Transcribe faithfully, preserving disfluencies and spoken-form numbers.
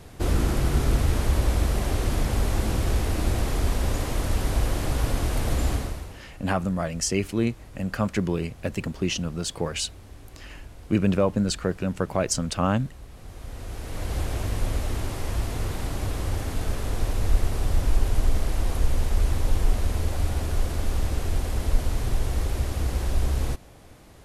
and have them riding safely and comfortably at the completion of this course. We've been developing this curriculum for quite some time.